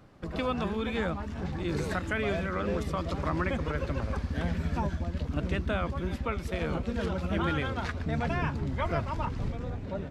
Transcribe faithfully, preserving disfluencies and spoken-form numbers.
ಪ್ರತಿಯೊಂದು ಊರಿಗೆ ಈ ಸರ್ಕಾರಿ ಯೋಜನೆಗಳನ್ನು ಮುಟ್ಟಿಸುವಂಥ ಪ್ರಾಮಾಣಿಕ ಪ್ರಯತ್ನ ಮಾಡೋದು ಅತ್ಯಂತ ಪ್ರಿನ್ಸಿಪಲ್ ಎಮ್ ಎಲ್ ಎ